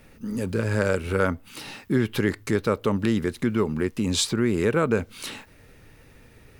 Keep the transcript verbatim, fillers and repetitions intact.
det här uttrycket att de blivit gudomligt instruerade.